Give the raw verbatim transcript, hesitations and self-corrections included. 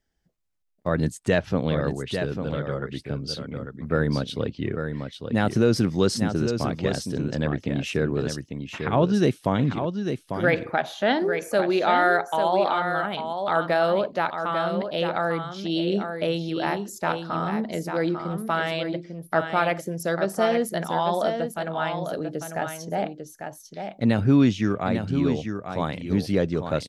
Pardon, it's definitely Pardon, our wish that, that our daughter becomes, our daughter becomes very much like you. Very much like now, you. To those that have listened now, to this podcast and, and everything you shared with us, everything you shared how do they find you? How do they find Great you? Question. Great so question. We are so all we are online. All argo dot com, A R G A U X dot com is where you can find our products and services and all of the fun wines that we discussed today. Discussed today. And now, who is your ideal client? Who's the ideal customer?